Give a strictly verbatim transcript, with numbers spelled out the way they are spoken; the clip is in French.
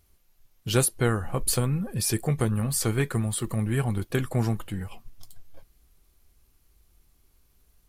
Jasper Hobson et ses compagnons savaient comment se conduire en de telles conjonctures.